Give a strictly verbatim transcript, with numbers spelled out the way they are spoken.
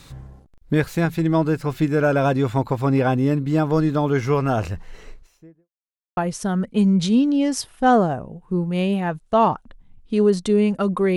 Merci infiniment d'être fidèle à la radio francophone iranienne. Bienvenue dans le journal. By some ingenious fellow who may have thought he was doing a great